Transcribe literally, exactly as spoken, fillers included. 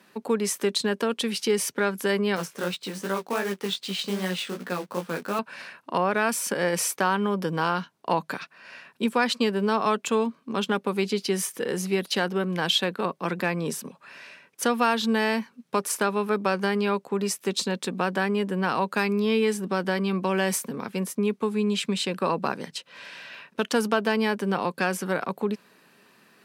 okulistyczne to oczywiście jest sprawdzenie ostrości wzroku, ale też ciśnienia śródgałkowego oraz stanu dna oka. I właśnie dno oczu, można powiedzieć, jest zwierciadłem naszego organizmu. Co ważne, podstawowe badanie okulistyczne czy badanie dna oka nie jest badaniem bolesnym, a więc nie powinniśmy się go obawiać. Podczas badania dna oka okuli